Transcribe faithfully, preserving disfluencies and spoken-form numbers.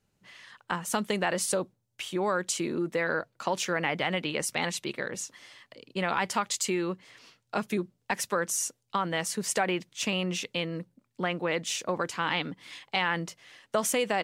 uh, something that is so pure to their culture and identity as Spanish speakers. You know, I talked to a few experts on this who've studied change in language over time, and they'll say that